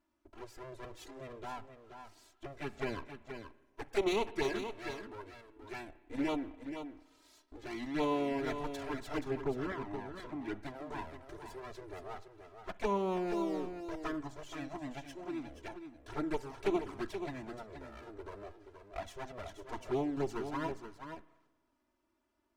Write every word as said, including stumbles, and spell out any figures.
삼성 칠 년도 좀 했더니 이제 일 년 일 년 이제 일 년에 포착을 잘 될 거고요. 지금 연대인 거예요. 그렇게 생각하신다가 합격 갔다는 그 소식은 이제 충분히 다른 데서 합격을 받을 책임이 있는 겁니다. 아쉬워하지 마시고 더 좋은 곳에서